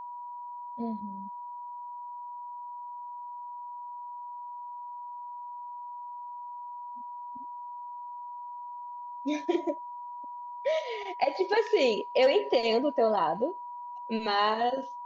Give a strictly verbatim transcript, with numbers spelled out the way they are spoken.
Uhum. É tipo assim, eu entendo o teu lado, mas